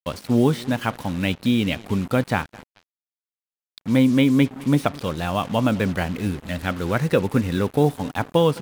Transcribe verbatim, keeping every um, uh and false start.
swoosh นะครับของ Nike เนี่ยคุณก็จะไม่ไม่ไม่ไม่สับสนแล้วว่ามันเป็นแบรนด์อื่นนะครับหรือว่าถ้าเกิดว่าคุณเห็นโลโก้ของ Apple